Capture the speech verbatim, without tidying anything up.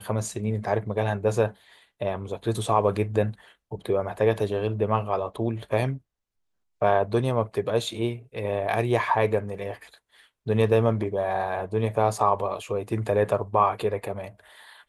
خمس سنين. انت عارف مجال هندسة آه، مذاكرته صعبة جدا، وبتبقى محتاجة تشغيل دماغ على طول، فاهم؟ فالدنيا ما بتبقاش ايه آه، اريح حاجة من الاخر. الدنيا دايما بيبقى الدنيا فيها صعبة شويتين تلاتة اربعة كده كمان.